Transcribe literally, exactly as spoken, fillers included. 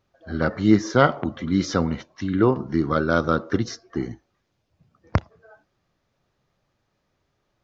La pieza utiliza un estilo de balada triste.